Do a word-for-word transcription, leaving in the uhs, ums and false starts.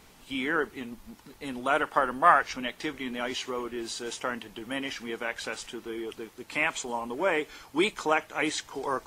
year, in in the latter part of March, when activity in the ice road is uh, starting to diminish, we have access to the, the the camps along the way. We collect ice core